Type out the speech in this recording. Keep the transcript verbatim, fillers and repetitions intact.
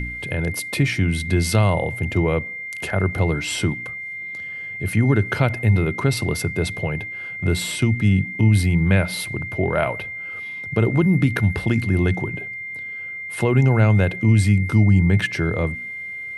and its tissues dissolve into a caterpillar soup. If you were to cut into the chrysalis at this point, the soupy, oozy mess would pour out, but it wouldn't be completely liquid. Floating around that oozy, gooey mixture of